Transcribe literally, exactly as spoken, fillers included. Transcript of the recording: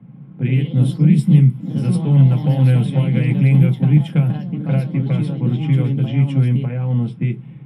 prijetno s koristnim, zastonj napolnejo svojega jeklenega količka, hkrati pa sporočijo tržiču in pa javnosti,